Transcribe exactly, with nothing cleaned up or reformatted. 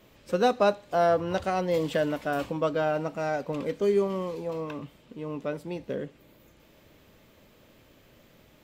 So dapat um, naka ano yan siya, naka kumbaga naka kung ito yung yung yung transmitter,